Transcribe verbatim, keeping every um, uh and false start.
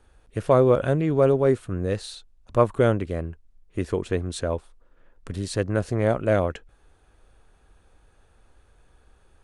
If I were only well away from this, above ground again, he thought to himself, but he said nothing out loud.